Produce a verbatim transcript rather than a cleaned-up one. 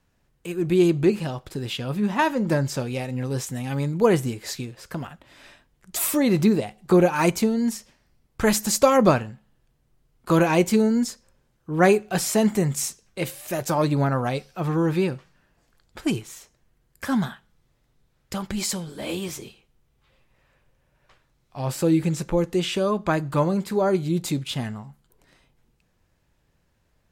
it would be a big help to the show. If you haven't done so yet and you're listening, I mean, what is the excuse? Come on. It's free to do that. Go to iTunes, press the star button. Go to iTunes, write a sentence, if that's all you want to write, of a review. Please. Come on. Don't be so lazy. Also, you can support this show by going to our YouTube channel.